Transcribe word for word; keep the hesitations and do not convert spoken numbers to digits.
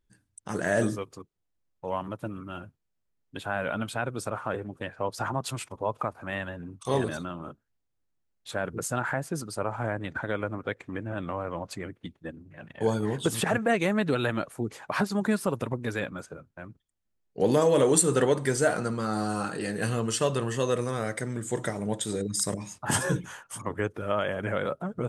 على الاقل. بالظبط. هو عامة مش عارف، انا مش عارف بصراحة ايه ممكن يحصل. هو بصراحة ماتش مش متوقع تماما يعني، خالص. انا مش عارف، بس انا حاسس بصراحة يعني الحاجة اللي انا متأكد منها ان هو هيبقى ماتش جامد جدا هو يعني. هيبقى ماتش بس مش عارف بقى جامد ولا مقفول، او حاسس ممكن يوصل لضربات جزاء مثلا، فاهم؟ والله هو لو وصل ضربات جزاء انا ما يعني انا مش هقدر مش هقدر ان انا اكمل فرجه على ماتش زي ده الصراحه. بجد اه يعني هو-